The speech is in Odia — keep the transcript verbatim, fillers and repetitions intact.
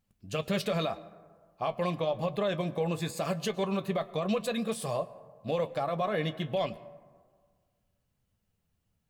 ଯଥେଷ୍ଟ ହେଲା। ଆପଣଙ୍କ ଅଭଦ୍ର ଏବଂ କୌଣସି ସାହାଯ୍ୟ କରୁନଥିବା କର୍ମଚାରୀଙ୍କ ସହ ମୋର କାରବାର ଏଣିକି ବନ୍ଦ।